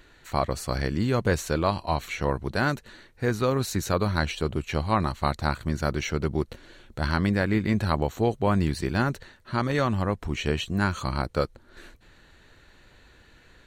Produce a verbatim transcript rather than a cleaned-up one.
فراساحلی یا به اصطلاح آفشور بودند، هزار و سیصد و هشتاد و چهار نفر تخمین زده شده بود. به همین دلیل این توافق با نیوزیلند همه آنها را پوشش نخواهد داد.